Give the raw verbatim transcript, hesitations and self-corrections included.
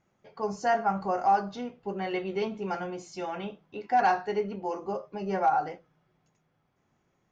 Conserva ancor oggi, pur nelle evidenti manomissioni, il carattere di borgo medievale.